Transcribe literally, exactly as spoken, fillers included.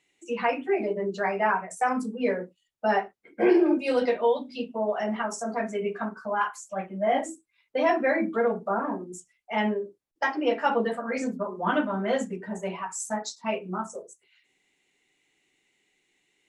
dehydrated and dried out. It sounds weird, but if you look at old people and how sometimes they become collapsed like this, they have very brittle bones. And that can be a couple different reasons, but one of them is because they have such tight muscles.